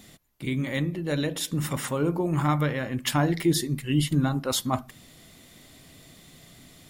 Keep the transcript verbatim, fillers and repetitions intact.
Gegen Ende der letzten Verfolgung habe er in Chalkis in Griechenland das Mapp.